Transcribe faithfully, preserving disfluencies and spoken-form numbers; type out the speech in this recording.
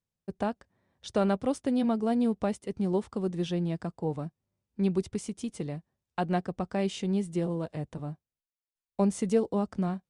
Так, что она просто не могла не упасть от неловкого движения какого-нибудь посетителя, однако пока еще не сделала этого. Он сидел у окна,